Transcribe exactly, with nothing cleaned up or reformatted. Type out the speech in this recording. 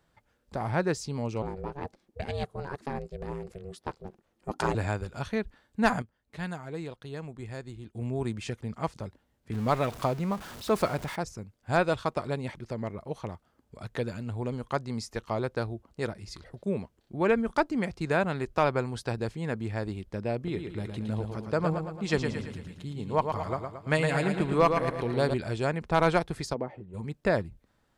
تعهد سيمون جوران بأن يكون أكثر انتباها في المستقبل، وقال هذا الأخير: نعم، كان علي القيام بهذه الأمور بشكل أفضل. في المرة القادمة سوف أتحسن، هذا الخطأ لن يحدث مرة أخرى. وأكد أنه لم يقدم استقالته لرئيس الحكومة، ولم يقدم اعتذارا للطلبة المستهدفين بهذه التدابير، لكنه قدمه لجميع الكيميائيين وقال: ما إن علمت بواقع الطلاب الأجانب تراجعت في صباح اليوم التالي.